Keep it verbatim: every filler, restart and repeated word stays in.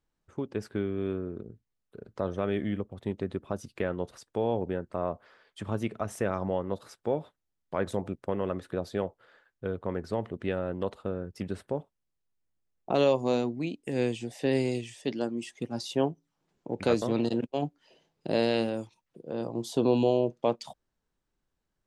Foot, est-ce que t'as jamais eu l'opportunité de pratiquer un autre sport ou bien t'as, tu pratiques assez rarement un autre sport, par exemple pendant la musculation euh, comme exemple, ou bien un autre euh, type de sport? Alors, euh, oui, euh, je fais, je fais de la musculation D'accord. occasionnellement. Euh, euh, en ce moment, pas trop.